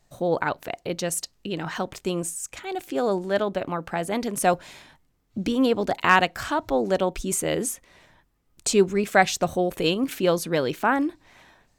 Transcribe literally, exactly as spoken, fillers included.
whole outfit. It just, you know, helped things kind of feel a little bit more present. And so being able to add a couple little pieces to refresh the whole thing feels really fun.